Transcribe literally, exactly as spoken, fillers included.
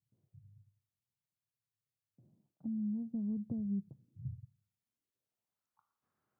А меня зовут Давид.